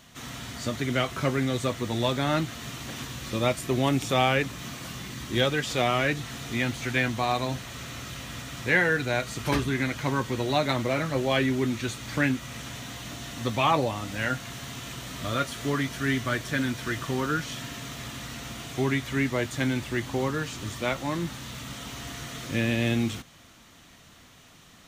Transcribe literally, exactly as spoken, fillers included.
Something about covering those up with a lug on. So that's the one side. The other side, the Amsterdam bottle. There, that supposedly you're going to cover up with a lug on, but I don't know why you wouldn't just print the bottle on there. Uh, that's forty-three by ten and three quarters. forty-three by ten and three quarters is that one. And